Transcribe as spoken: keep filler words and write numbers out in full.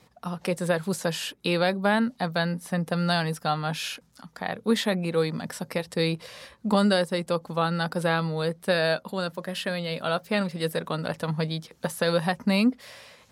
a kétezer-húszas években. Ebben szerintem nagyon izgalmas, akár újságírói, meg szakértői gondolataitok vannak az elmúlt hónapok eseményei alapján, úgyhogy ezért gondoltam, hogy így összeülhetnénk.